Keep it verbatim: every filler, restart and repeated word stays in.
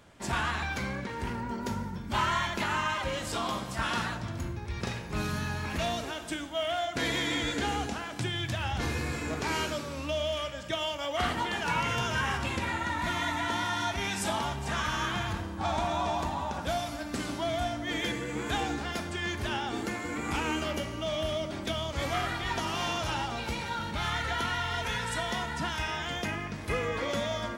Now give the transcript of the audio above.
Time. My God is on time. I don't have to worry, don't have to doubt. I know the Lord is gonna work it all out. My God is on time. Oh, don't have to worry, don't have to doubt. I know the Lord is gonna work it all out. My God is on time. Oh.